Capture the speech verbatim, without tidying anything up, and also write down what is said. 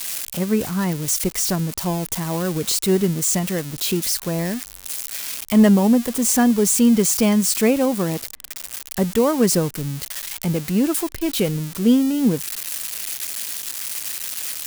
Every eye was fixed on the tall tower which stood in the center of the chief square, and the moment that the sun was seen to stand straight over it, a door was opened, and a beautiful pigeon, gleaming with